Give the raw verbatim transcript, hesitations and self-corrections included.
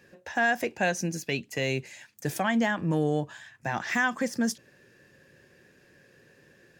Perfect person to speak to, to find out more about how Christmas